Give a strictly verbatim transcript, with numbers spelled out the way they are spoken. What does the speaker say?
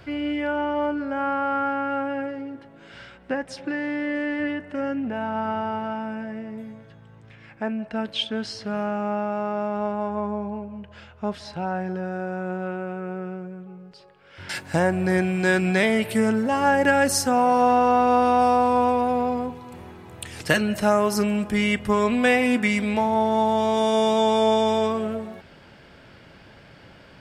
Your light that split the night and touch the sound of silence. And in the naked light I saw ten thousand people, maybe more.